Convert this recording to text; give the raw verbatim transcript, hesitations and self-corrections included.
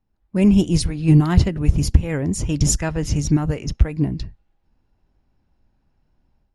When he is reunited with his parents, he discovers his mother is pregnant.